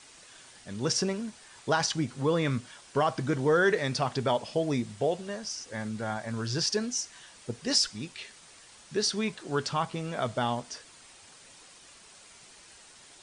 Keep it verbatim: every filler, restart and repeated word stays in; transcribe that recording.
and listening. Last week, William brought the good word and talked about holy boldness and uh, and resistance. But this week, this week we're talking about